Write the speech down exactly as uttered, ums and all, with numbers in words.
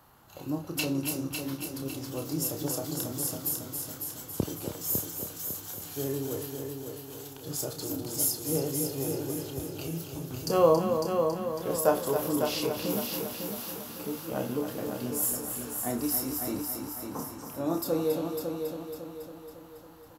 I've not put anything into this, but this I just have to mix it. Okay, guys. Very well, very well. Just have to do this very, very well. Okay, okay. So, just have to open the shaking. Okay, I look like this. And this is this. Don't tell you.